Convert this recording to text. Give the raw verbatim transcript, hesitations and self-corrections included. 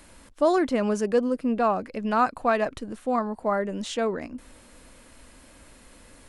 Fullerton was a good-looking dog, if not quite up to the form required in the show ring.